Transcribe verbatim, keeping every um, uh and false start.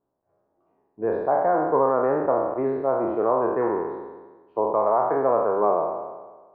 Destaca un coronament al fris tradicional de teules, sota el ràfec de la teulada.